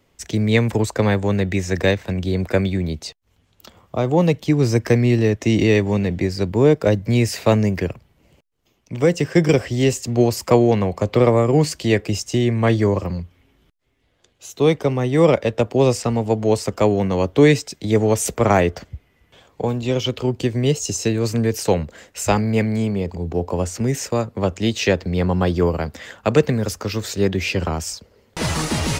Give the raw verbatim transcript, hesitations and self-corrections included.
Meme в русском I wanna be the guy fan game community. I wanna kill the chameleon и I wanna be the black одни из фан-игр. В этих играх есть босс колонна, у которого русский окрестили майором. Стойка майора — это поза самого босса колонного, то есть его спрайт. Он держит руки вместе с серьезным лицом. Сам мем не имеет глубокого смысла, в отличие от мема майора. Об этом я расскажу в следующий раз.